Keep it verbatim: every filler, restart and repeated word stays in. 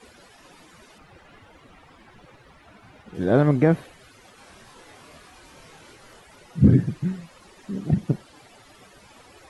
القلم الجاف.